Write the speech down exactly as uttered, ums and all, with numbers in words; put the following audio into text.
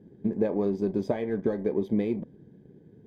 that was a designer drug that was made